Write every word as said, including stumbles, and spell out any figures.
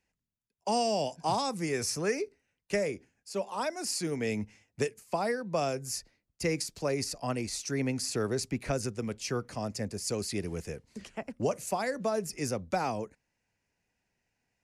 Oh, obviously. Okay, so I'm assuming that Firebuds takes place on a streaming service because of the mature content associated with it. Okay. What Firebuds is about